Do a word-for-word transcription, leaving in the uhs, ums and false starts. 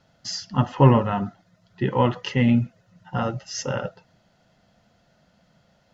and follow them, the old king had said.